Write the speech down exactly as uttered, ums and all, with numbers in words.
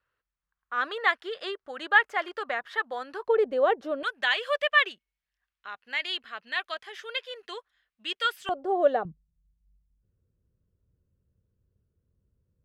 আমি নাকি এই পরিবার চালিত ব্যবসা বন্ধ করে দেওয়ার জন্য দায়ী হতে পারি? আপনার এই ভাবনার কথা শুনে কিন্তু বীতশ্রদ্ধ হলাম।